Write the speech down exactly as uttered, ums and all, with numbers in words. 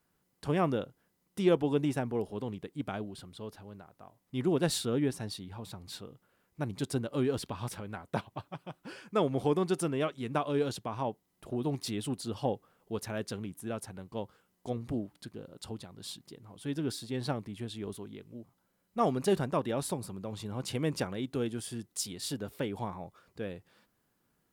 同样的，第二波跟第三波的活动，你的一百五什么时候才会拿到？你如果在十二月三十一号上车，那你就真的二月二十八号才会拿到。那我们活动就真的要延到二月二十八号活动结束之后，我才来整理资料，才能够公布这个抽奖的时间。所以这个时间上的确是有所延误。那我们这团到底要送什么东西？然后前面讲了一堆就是解释的废话，对。